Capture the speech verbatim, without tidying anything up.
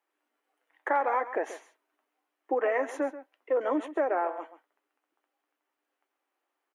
Caracas! Por essa eu não esperava.